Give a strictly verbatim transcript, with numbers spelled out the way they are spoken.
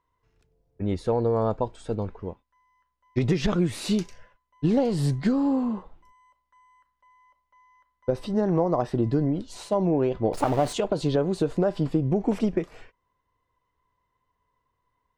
Venez, sort devant ma porte, tout ça dans le couloir. J'ai déjà réussi. Let's go. Bah finalement, on aurait fait les deux nuits sans mourir. Bon, ça me rassure parce que j'avoue, ce F NAF, il fait beaucoup flipper.